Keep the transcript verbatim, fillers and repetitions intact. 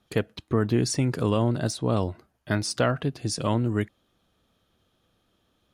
kept producing alone as well, and started his own recording label.